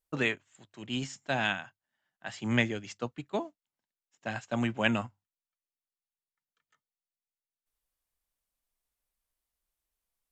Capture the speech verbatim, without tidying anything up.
de futurista, así medio distópico, está está muy bueno.